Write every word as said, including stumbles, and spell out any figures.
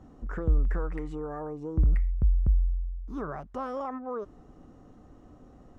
Cream cookies you always eating. You a damn witch.